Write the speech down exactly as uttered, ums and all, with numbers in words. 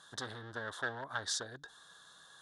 To him therefore I said,